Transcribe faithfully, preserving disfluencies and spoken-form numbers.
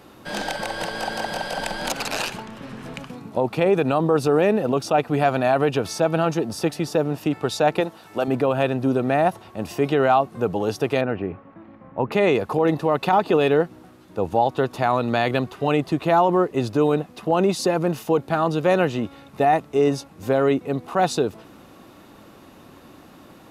Okay, the numbers are in. It looks like we have an average of seven hundred sixty-seven feet per second. Let me go ahead and do the math and figure out the ballistic energy. Okay, according to our calculator, the Walther Talon Magnum twenty-two caliber is doing twenty-seven foot-pounds of energy. That is very impressive.